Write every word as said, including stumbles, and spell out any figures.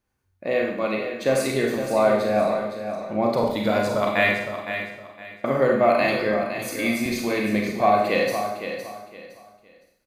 Hey everybody, Jesse here from Flyers Alley. I want to talk to you guys about Anchor. Ever heard about Anchor? It's the easiest way to make a podcast.